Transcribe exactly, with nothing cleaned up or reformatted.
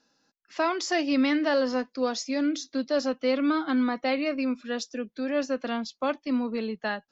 Fa un seguiment de les actuacions dutes a terme en matèria d'infraestructures de transport i mobilitat.